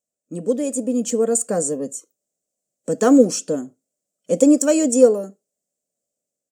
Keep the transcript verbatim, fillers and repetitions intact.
Не буду я тебе ничего рассказывать. Потому что это не твое дело.